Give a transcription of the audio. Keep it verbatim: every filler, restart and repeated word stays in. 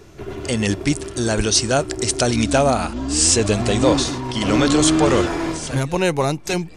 En el pit la velocidad está limitada a setenta y dos kilómetros por hora. Me voy a poner el volante un